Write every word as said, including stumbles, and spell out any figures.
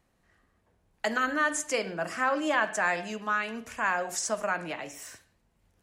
Yn anad dim, yr hawl i adael yw maen prawf sofraniaeth.